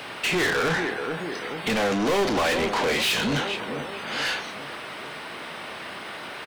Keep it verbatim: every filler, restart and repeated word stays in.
Here, in our load line equation,